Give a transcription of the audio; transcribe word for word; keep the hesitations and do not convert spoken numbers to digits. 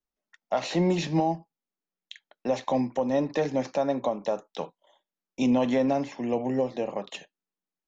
Asimismo, las componentes no están en contacto y no llenan sus lóbulos de Roche.